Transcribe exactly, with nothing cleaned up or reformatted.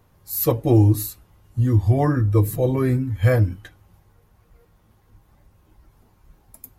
Suppose you hold the following hand.